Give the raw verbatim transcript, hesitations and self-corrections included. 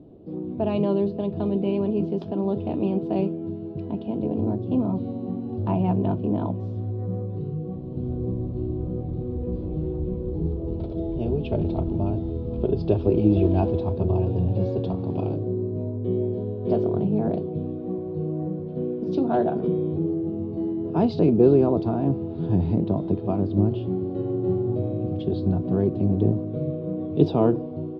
But I know there's going to come a day when he's just going to look at me and say, I can't do any more chemo. I have nothing else. Yeah, we try to talk about it. But it's definitely easier not to talk about it than it is to talk about it. He doesn't want to hear it. It's too hard on him. I stay busy all the time. I don't think about it as much, which is not the right thing to do. It's hard.